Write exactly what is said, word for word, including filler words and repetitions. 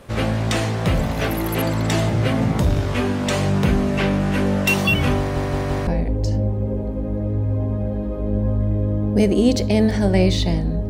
With each inhalation,